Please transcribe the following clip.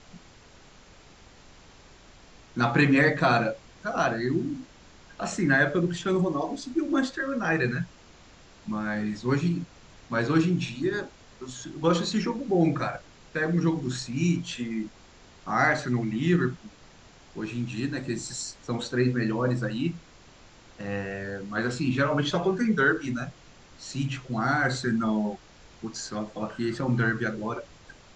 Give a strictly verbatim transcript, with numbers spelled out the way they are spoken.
Na Premier, cara, cara, eu, assim, na época do Cristiano Ronaldo, eu segui o Manchester United, né? Mas hoje, mas hoje em dia, eu, s- eu gosto desse jogo bom, cara. Pega um jogo do City, Arsenal, Liverpool, hoje em dia, né, que esses são os três melhores aí. É, mas, assim, geralmente só quando tem derby, né? City com Arsenal, putz, eu vou falar que esse é um derby agora.